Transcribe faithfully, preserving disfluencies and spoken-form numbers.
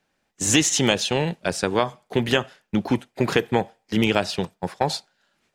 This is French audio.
estimations, à savoir combien nous coûte concrètement l'immigration en France.